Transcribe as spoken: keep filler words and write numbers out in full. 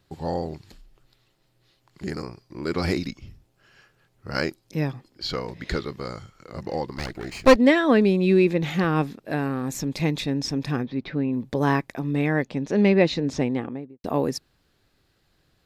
called, you know, Little Haiti, right? Yeah. So because of uh, of all the migration. But now, I mean, you even have uh, some tension sometimes between Black Americans, and maybe I shouldn't say now, maybe it's always